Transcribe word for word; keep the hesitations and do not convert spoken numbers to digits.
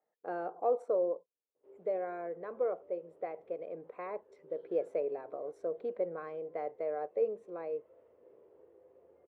Uh, also, there are a number of things that can impact the P S A level. So keep in mind that there are things like